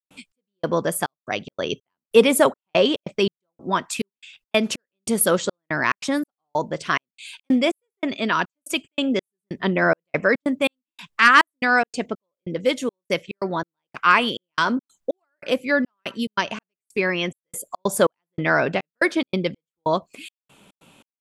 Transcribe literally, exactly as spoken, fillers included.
to be able to self-regulate. It is okay if they don't want to enter into social interactions all the time. And this isn't an autistic thing. This isn't a neurodivergent thing. As neurotypical individuals, if you're one like I am, or if you're not, you might have experienced this also as a neurodivergent individual.